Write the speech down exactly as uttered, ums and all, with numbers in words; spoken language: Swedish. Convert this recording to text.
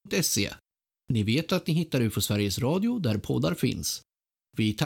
punkt se. Ni vet att ni hittar U F O Sveriges Radio där poddar finns. Vi